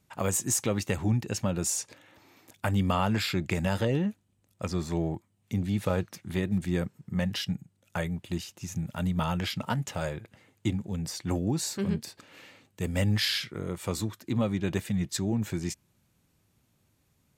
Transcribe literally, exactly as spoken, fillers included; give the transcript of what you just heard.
Aber es ist, glaube ich, der Hund erstmal das Animalische generell. Also so, inwieweit werden wir Menschen eigentlich diesen animalischen Anteil in uns los? Mhm. Und der Mensch äh, versucht immer wieder Definitionen für sich